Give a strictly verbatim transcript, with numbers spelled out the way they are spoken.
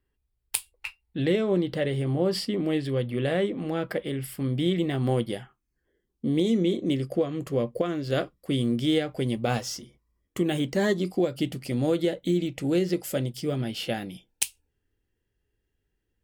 Leo ni tarehe mosi mwezi wa Julai mwaka elfu mbili na moja. Mimi nilikuwa mtu wa kwanza kuingia kwenye basi. Tunahitaji kuwa kitu kimoja ili tuweze kufanikiwa maishani.